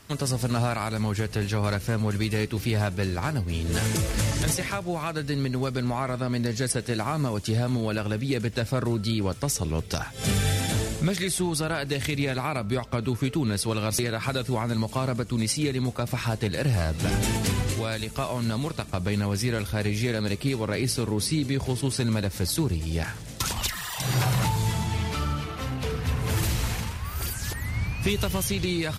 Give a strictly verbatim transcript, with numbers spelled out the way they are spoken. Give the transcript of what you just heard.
منتصف النهار على موجات الجوهر فام، والبداية فيها بالعناوين. انسحاب عدد من نواب المعارضة من الجلسة العامة واتهامهم والأغلبية بالتفرد والتسلط. مجلس وزراء داخلية العرب يعقد في تونس، والغربية يتحدث عن المقاربة التونسية لمكافحة الإرهاب. ولقاء مرتقب بين وزير الخارجية الأمريكي والرئيس الروسي بخصوص الملف السوري. في تفاصيل